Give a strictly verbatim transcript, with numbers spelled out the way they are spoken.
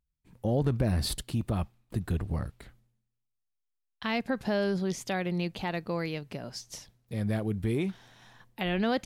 All the best. Keep up the good work. I propose we start a new category of ghosts. And that would be? I don't know what